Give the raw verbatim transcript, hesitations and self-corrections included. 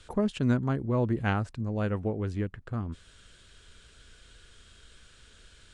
A question that might well be asked in the light of what was yet to come.